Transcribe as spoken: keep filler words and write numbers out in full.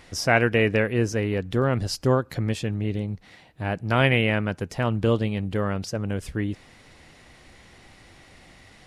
Saturday, there is a, a Durham Historic Commission meeting at nine a.m. at the Town Building in Durham, seven oh three